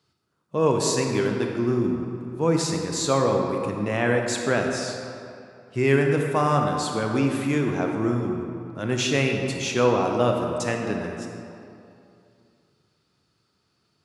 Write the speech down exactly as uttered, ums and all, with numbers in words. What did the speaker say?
O singer in the gloom, voicing a sorrow we can ne'er express, here in the farness where we few have room, unashamed to show our love and tenderness.